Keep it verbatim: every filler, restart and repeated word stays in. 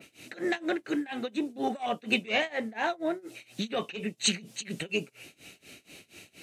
끝난 건 끝난 거지 뭐가 어떻게 돼? 나 원 이렇게 지긋지긋하게